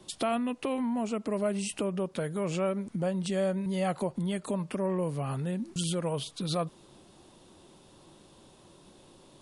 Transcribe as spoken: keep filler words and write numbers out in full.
stan, no to może prowadzić to do tego, że będzie niejako niekontrolowany wzrost zadłużenia.